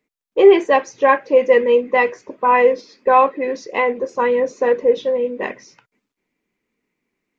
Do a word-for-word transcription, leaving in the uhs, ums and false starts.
It is abstracted and indexed by Scopus and the Science Citation Index.